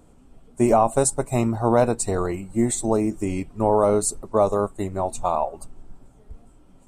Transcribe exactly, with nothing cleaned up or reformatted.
The office became hereditary, usually the Noro's brother female child.